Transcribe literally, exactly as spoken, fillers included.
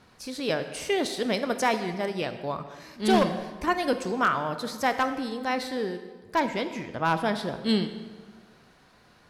其实也确实没那么在意人家的眼光。就他那个竹马哦，就是在当地应该是干选举的吧，算是。嗯。